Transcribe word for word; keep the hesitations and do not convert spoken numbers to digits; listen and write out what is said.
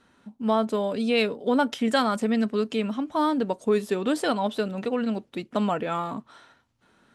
맞아. 이게 워낙 길잖아. 재밌는 보드게임 한 판 하는데 막 거의 이제 여덟 시간, 아홉 시간 넘게 걸리는 것도 있단 말이야.